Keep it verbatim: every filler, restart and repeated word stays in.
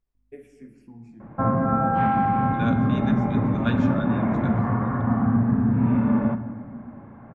نفسي في سوشي. لا، في ناس عايشة عليه مش عارف.